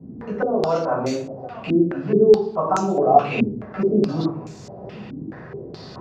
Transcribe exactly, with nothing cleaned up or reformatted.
इतना गौर कर ले कि ये जो पतंग उड़ा के किसी